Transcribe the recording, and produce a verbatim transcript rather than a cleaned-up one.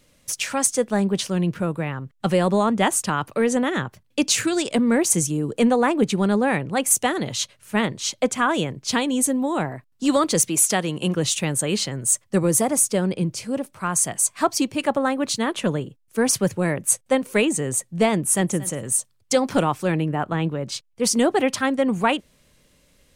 Trusted language learning program, available on desktop or as an app. It truly immerses you in the language you want to learn, like Spanish, French, Italian, Chinese, and more. You won't just be studying English translations. The Rosetta Stone intuitive process helps you pick up a language naturally, first with words, then phrases, then sentences. Don't put off learning that language. There's no better time than right